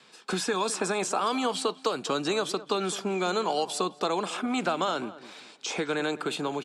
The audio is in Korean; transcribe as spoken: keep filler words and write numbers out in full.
글쎄요, 세상에 싸움이 없었던, 전쟁이 없었던 순간은 없었더라고는 합니다만 최근에는 그것이 너무